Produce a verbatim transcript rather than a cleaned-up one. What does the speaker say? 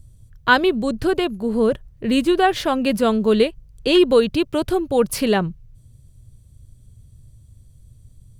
আমি বুদ্ধদেব গুহর ঋজুদার সঙ্গে জঙ্গলে এই বইটি প্রথম পড়ছিলাম।